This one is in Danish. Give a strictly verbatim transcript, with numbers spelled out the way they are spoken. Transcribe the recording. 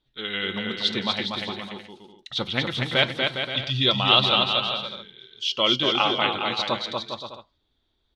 øh, nogle af de stemmer, han kan få. Så hvis han kan få fat i de her meget sådan, stolte arbejderrester,